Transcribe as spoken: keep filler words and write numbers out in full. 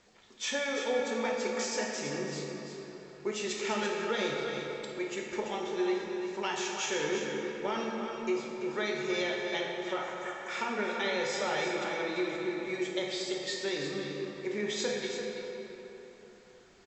two automatic settings, which is coloured red, which you put onto the flash tube. One is red here, and for one hundred A S A, which I'm going to use, use F sixteen, if you set it